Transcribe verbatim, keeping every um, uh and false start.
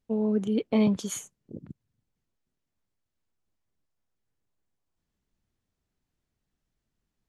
ودي un indice.